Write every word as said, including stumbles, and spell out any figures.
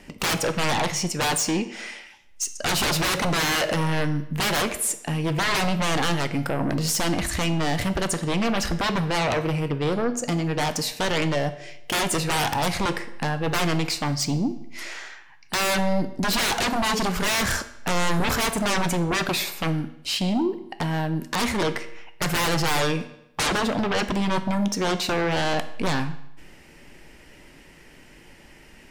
kijkt ook naar je eigen situatie. Als je als werkende uh, werkt, uh, je wil daar niet mee in aanraking komen. Dus het zijn echt geen, uh, geen prettige dingen, maar het gebeurt nog wel over de hele wereld. En inderdaad dus verder in de ketens waar eigenlijk uh, we bijna niks van zien. Um, dus ja, ook een beetje de vraag, uh, hoe gaat het nou met die workers van Shein? Um, eigenlijk ervaren zij al deze onderwerpen die je net noemt, Rachel, uh, ja...